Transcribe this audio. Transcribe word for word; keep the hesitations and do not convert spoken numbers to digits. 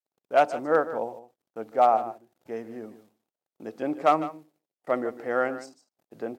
That's a miracle that God gave you. And it didn't come from your parents. It didn't